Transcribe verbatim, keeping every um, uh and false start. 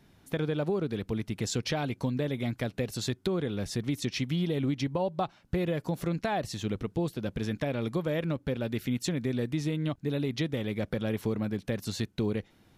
Ministero del Lavoro e delle Politiche Sociali con deleghe anche al terzo settore, al servizio civile, Luigi Bobba, per confrontarsi sulle proposte da presentare al governo per la definizione del disegno della legge delega per la riforma del terzo settore.